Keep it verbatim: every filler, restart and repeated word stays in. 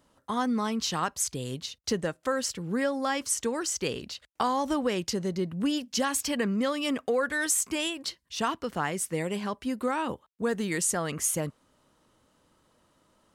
online shop stage to the first real-life store stage, all the way to the did we just hit a million orders stage. Shopify's there to help you grow. Whether you're selling scent